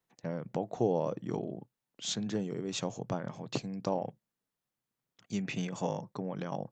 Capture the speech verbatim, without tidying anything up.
嗯，包括有深圳有一位小伙伴，然后听到音频以后跟我聊，